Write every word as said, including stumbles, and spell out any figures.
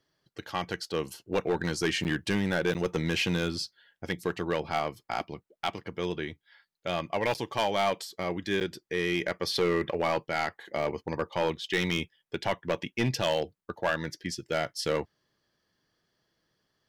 the context of what organization you're doing that in, what the mission is, I think for it to real have applic- applicability. Um, I would also call out, uh, we did a episode a while back uh, with one of our colleagues, Jamie, that talked about the Intel requirements piece of that. So